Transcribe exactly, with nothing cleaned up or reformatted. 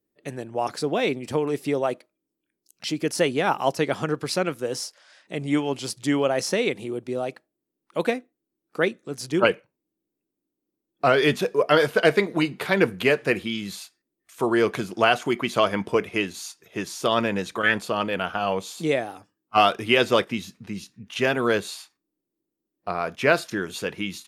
and then walks away. And you totally feel like she could say, yeah, I'll take one hundred percent of this and you will just do what I say. And he would be like, okay, great, let's do right. it. Uh, it's. I, th- I think we kind of get that he's for real, because last week we saw him put his his son and his grandson in a house. Yeah. Uh, he has like these these generous uh, gestures that he's